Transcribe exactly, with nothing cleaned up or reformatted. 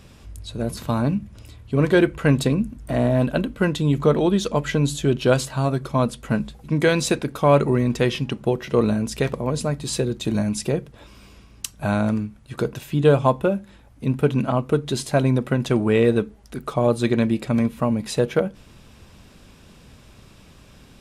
So that's fine. You want to go to printing, and under printing you've got all these options to adjust how the cards print. You can go and set the card orientation to portrait or landscape. I always like to set it to landscape. Um, you've got the feeder hopper, input and output, just telling the printer where the, the cards are going to be coming from, et cetera.